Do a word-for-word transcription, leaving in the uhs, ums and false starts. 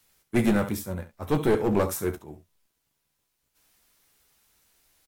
vidie napísané. A toto je oblak svedkov.